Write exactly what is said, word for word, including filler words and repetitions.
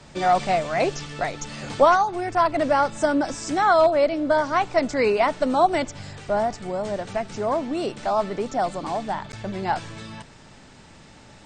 You're okay, right? Right. Well, we're talking about some snow hitting the high country at the moment, but will it affect your week? I'll have the details on all of that coming up.